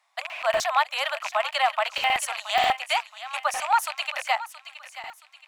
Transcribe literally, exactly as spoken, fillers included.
அஞ்சு வருஷமா தேர்வுக்கு படிக்கிறேன் படிக்கிறேன்னு சொல்லி ஏமாத்திட்டு இப்ப சும்மா சுத்திக்கிட்டு இருக்க.